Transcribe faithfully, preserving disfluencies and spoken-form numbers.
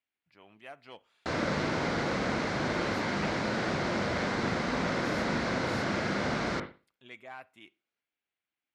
un viaggio legati